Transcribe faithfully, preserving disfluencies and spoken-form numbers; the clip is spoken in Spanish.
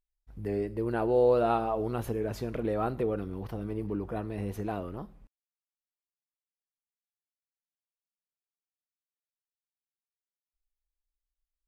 de, de una boda o una celebración relevante, bueno, me gusta también involucrarme desde ese lado, ¿no?